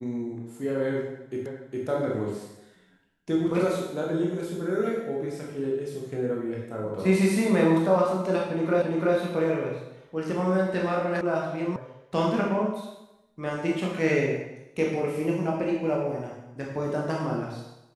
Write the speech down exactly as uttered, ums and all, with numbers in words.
Mm, Fui a ver eh, Thunderbolts. ¿Te gusta la, Pues su- la película de superhéroes o piensas que es un género que ya está sí, agotado? sí, sí, me gustan bastante las películas, películas de superhéroes. Últimamente Marvel es las bien. Thunderbolts me han dicho que, que por fin es una película buena, después de tantas malas.